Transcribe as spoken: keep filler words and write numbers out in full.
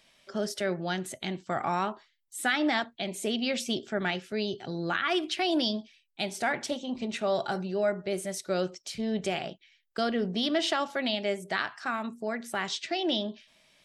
Coaster once and for all. Sign up and save your seat for my free live training and start taking control of your business growth today. Go to themichellefernandez.com forward slash training